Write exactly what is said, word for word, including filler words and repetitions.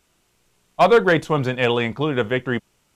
Other great swims in Italy included a victory